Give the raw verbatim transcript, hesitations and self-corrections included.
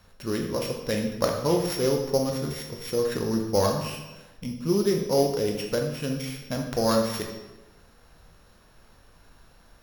three was obtained by wholesale promises of social reforms, including old age pensions and poor and sick.